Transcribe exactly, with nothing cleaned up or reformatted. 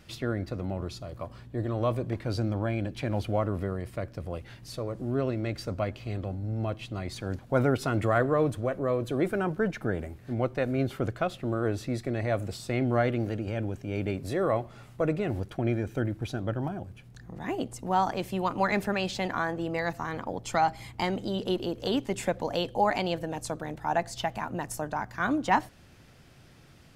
steering to the motorcycle. You're going to love it because in the rain it channels water very effectively. So it really makes the bike handle much nicer, whether it's on dry roads, wet roads, or even on bridge grading. And what that means for the customer is he's going to have the same riding that he had with the eight eighty, but again with twenty to thirty percent better mileage. Right. Well, if you want more information on the Marathon Ultra M E eight eighty-eight, the triple eight, or any of the Metzeler brand products, check out Metzeler dot com. Jeff?